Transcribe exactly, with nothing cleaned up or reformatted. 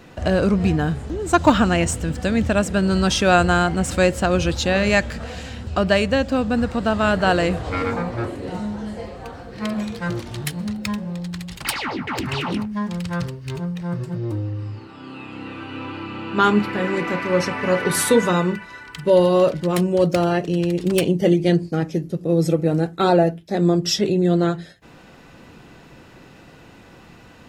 Rubina. Zakochana jestem w tym i teraz będę nosiła na, na swoje całe życie. Jak odejdę, to będę podawała dalej. Mam tutaj mój tatuaż, akurat usuwam, bo byłam młoda i nieinteligentna, kiedy to było zrobione, ale tutaj mam trzy imiona.